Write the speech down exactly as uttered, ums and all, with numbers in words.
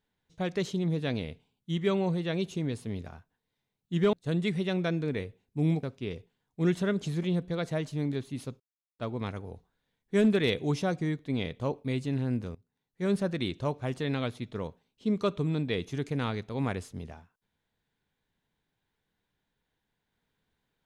십팔 대 신임 회장에 이병호 회장이 취임했습니다. 이병호 전직 회장단 등의 묵묵했기에 오늘처럼 기술인협회가 잘 진행될 수 있었다고 말하고 회원들의 오샤 교육 등에 더욱 매진하는 등 회원사들이 더욱 발전해 나갈 수 있도록 힘껏 돕는 데 주력해 나가겠다고 말했습니다.